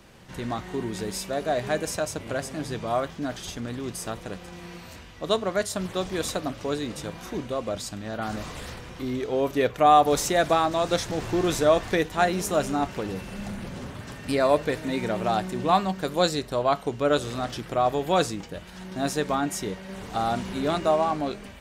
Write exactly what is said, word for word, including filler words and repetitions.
tima kuruza i svega i hajde se ja sad prestanem zabavati, inače će me ljudi satrati. O dobro, već sam dobio sedam pozicija, puh, dobar sam jerane. I ovdje je pravo sjebano, odašmo u kuruze opet, haj izlaz napolje. I ja opet me igra vrati. Uglavnom kad vozite ovako brzo, znači pravo vozite, ne zebancije. Um, I onda ovamo